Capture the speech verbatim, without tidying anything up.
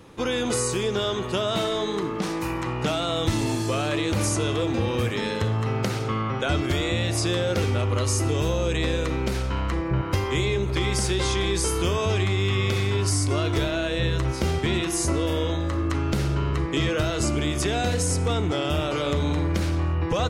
Добрым сыном там, там Баренцево море, там ветер на просторе, им тысячи историй слагает перед сном. И разбредясь по нарам,